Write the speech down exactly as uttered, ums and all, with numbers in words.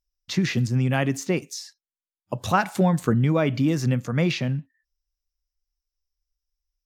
institutions in the United States, a platform for new ideas and information,